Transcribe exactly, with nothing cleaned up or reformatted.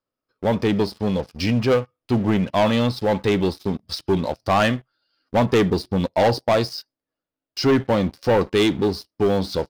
one tablespoon of ginger, two green onions, one tablespoon of thyme, one tablespoon allspice, three point four tablespoons of